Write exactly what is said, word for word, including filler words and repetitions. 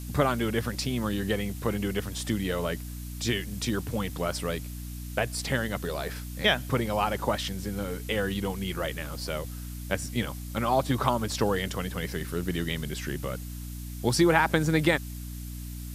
put onto a different team or you're getting put into a different studio, like to to your point, Bless, like that's tearing up your life and yeah. putting a lot of questions in the air you don't need right now. So that's, you know, an all too common story in twenty twenty-three for the video game industry, but we'll see what happens. And again,